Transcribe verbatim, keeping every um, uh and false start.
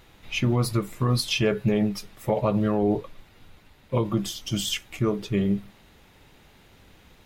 She was the first ship named for Admiral Augustus Kilty.